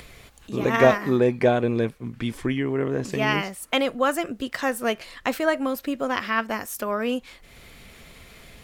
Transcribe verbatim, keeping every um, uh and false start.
Yeah. Let God, let God and let be free or whatever that saying yes. is. Yes. And it wasn't because, like, I feel like most people that have that story,